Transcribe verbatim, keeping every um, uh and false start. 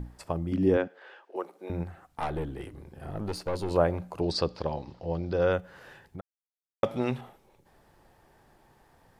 Familie unten alle leben. Ja, das war so sein großer Traum. Und äh, nach Monaten